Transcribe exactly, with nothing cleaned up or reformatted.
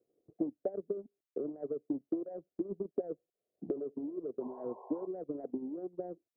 su parte en las estructuras físicas de los civiles, en las escuelas, en las viviendas,